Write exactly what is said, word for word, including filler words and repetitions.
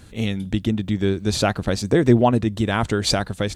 and begin to do the, the sacrifices there. They wanted to get after sacrifice